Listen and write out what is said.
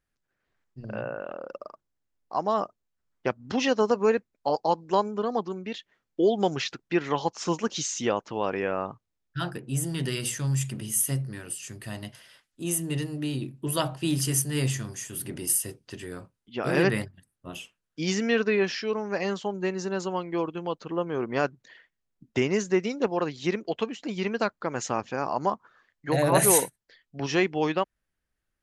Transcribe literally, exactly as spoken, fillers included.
Hı. Ee, ama ya Buca'da da böyle a- adlandıramadığım bir olmamışlık, bir rahatsızlık hissiyatı var ya. Kanka İzmir'de yaşıyormuş gibi hissetmiyoruz çünkü hani İzmir'in bir uzak bir ilçesinde yaşıyormuşuz gibi hissettiriyor. Ya Öyle bir evet, enerji var. İzmir'de yaşıyorum ve en son denizi ne zaman gördüğümü hatırlamıyorum. Ya deniz dediğin de bu arada yirmi otobüsle yirmi dakika mesafe ya. Ama yok abi, o Evet. Buca'yı boydan